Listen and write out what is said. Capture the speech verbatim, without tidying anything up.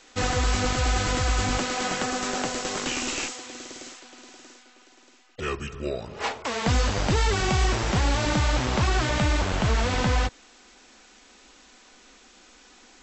Airbeat one.